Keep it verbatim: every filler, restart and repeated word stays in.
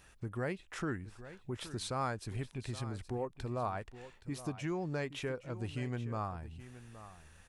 The great truth which the science of hypnotism has brought to light is the dual nature of the human mind.